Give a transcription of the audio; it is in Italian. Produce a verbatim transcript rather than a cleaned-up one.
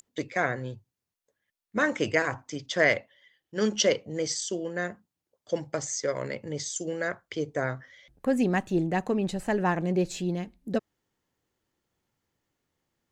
i cani, ma anche i gatti, cioè non c'è nessuna compassione, nessuna pietà. Così Matilda comincia a salvarne decine.